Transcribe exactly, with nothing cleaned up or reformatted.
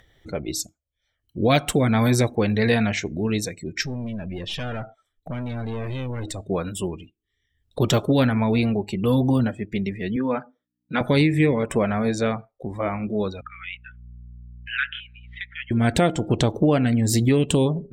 kabisa. Watu wanaweza kuendelea na shughuli za kiuchumi na biashara kwani hali ya hewa itakuwa nzuri. Kutakuwa na mawingu kidogo na vipindi vya jua, na kwa hivyo watu wanaweza kuvaa nguo za kawaida. Lakini siku ya Jumatatu kutakuwa na nyuzi joto